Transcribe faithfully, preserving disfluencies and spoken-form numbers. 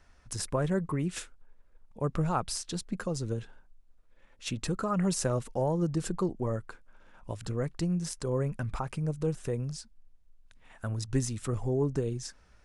Despite her grief, or perhaps just because of it, she took on herself all the difficult work of directing the storing and packing of their things, and was busy for whole days.